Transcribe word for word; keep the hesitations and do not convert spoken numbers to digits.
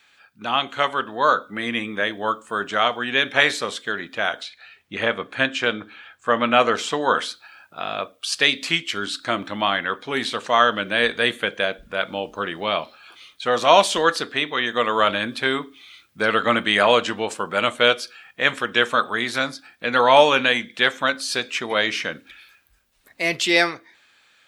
non-covered work, meaning they worked for a job where you didn't pay Social Security tax. You have a pension from another source. Uh, state teachers come to mind, or police or firemen. They they fit that, that mold pretty well. So there's all sorts of people you're going to run into that are going to be eligible for benefits and for different reasons, and they're all in a different situation. And Jim,